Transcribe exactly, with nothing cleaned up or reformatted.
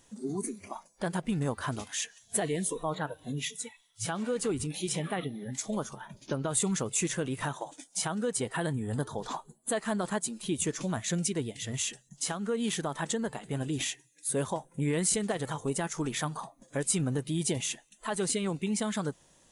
屋子里吧。但他并没有看到的是，在连锁爆炸的同一时间，强哥就已经提前带着女人冲了出来。等到凶手驱车离开后，强哥解开了女人的头套，在看到他警惕却充满生机的眼神时，强哥意识到他真的改变了历史。随后，女人先带着他回家处理伤口，而进门的第一件事，他就先用冰箱上的